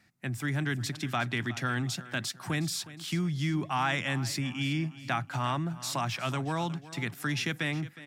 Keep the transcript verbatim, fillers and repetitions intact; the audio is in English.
and three hundred sixty-five day returns. That's Quince, Q U I N C E dot com slash Otherworld to get free shipping